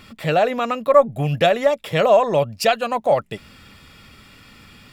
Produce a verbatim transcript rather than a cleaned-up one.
ଖେଳାଳିମାନଙ୍କର ଗୁଣ୍ଡାଳିଆ ଖେଳ ଲଜ୍ଜାଜନକ ଅଟେ।